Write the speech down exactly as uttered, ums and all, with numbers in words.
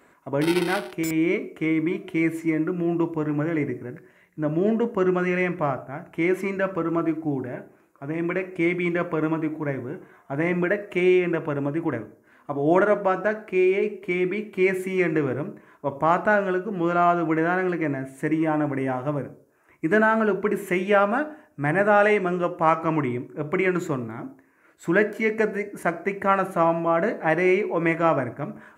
அப்போ எழுதினா K A KP கேசி என்று மூன்று பெறுமதிகள் இருக்கிறது. இந்த மூன்று பெறுமதிகளையும் பார்த்தா கேசின்ற பெறுமதி கூட, அதையும் விட கேபின்ற பெறுமதி குறைவு, அதையும் விட கேஏ என்ற பெறுமதி குறைவு. அப்போ ஓர்டரை பார்த்தா கேஏ கேபி கேசி என்று வரும். அப்போ பார்த்தா எங்களுக்கு முதலாவது விடை தான் எங்களுக்கு என்ன சரியான விடையாக வரும். இதை நாங்கள் இப்படி செய்யாமல் மனதாலையும் அங்கே பார்க்க முடியும். எப்படி என்று சொன்னால் சுழற்சி இயக்க சக்திக்கான சமன்பாடு அரை ஒமேகா வர்க்கம்.